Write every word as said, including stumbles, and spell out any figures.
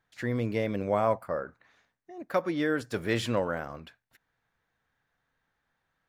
streaming game and wild card. In a couple years, divisional round.